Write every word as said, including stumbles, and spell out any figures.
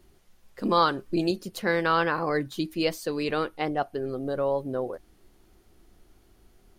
Come on, we need to turn on our G P S so we don't end up in the middle of nowhere.